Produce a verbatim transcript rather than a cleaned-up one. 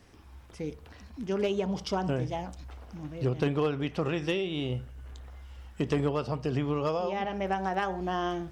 Sí, yo leía mucho antes, sí. ya. Ver, yo tengo el Víctor Ride y, y tengo bastantes libros grabados. Y ahora me van a dar una,